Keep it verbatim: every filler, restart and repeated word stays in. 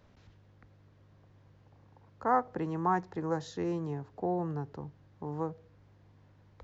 как принимать приглашение в комнату в